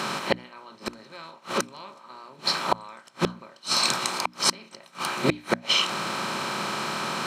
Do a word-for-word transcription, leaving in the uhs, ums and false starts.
And then I want to do as well, log out our numbers. Save that. Refresh.